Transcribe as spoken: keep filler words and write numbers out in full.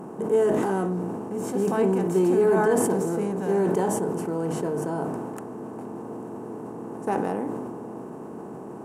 It, um, it's just like can, it's the too iridescent, hard to see the... iridescence really shows up. Is that better?